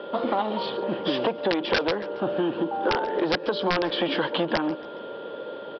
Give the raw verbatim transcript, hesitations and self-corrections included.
stick to each other. إذا اقتسموا next week شو حكيت عن